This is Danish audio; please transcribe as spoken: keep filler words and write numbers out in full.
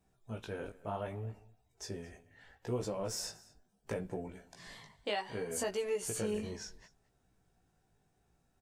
måtte øh, bare ringe til, det var så også Dan Bolig. Ja, øh, så det vil sige,